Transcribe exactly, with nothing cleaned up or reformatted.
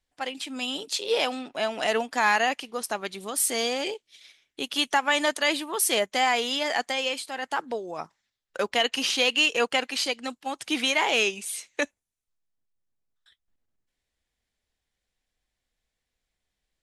Aparentemente é um, é um, era um cara que gostava de você e que tava indo atrás de você. Até aí, até aí a história tá boa. Eu quero que chegue, eu quero que chegue no ponto que vira ex.